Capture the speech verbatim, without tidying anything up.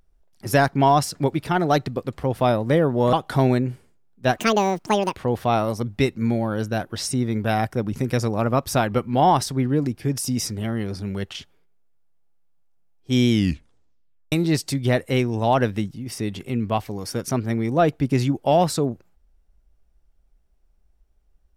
Zach Moss, what we kind of liked about the profile there was Brock Cohen, that kind of player that profiles a bit more as that receiving back that we think has a lot of upside. But Moss, we really could see scenarios in which he manages to get a lot of the usage in Buffalo. So that's something we like, because you also